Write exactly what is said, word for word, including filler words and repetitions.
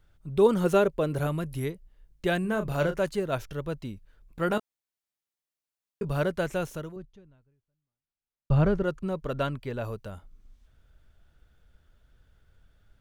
दोन हजार पंधरा मध्ये त्यांना भारताचे राष्ट्रपती प्रणब मुखर्जी यांनी भारताचा सर्वोच्च नागरी सन्मान भारतरत्न प्रदान केला होता.